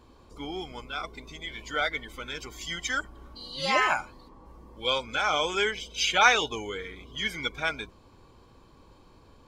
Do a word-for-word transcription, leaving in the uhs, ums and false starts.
School and will now continue to drag on your financial future? Yeah. yeah. Well, now there's Child Away. Using the patented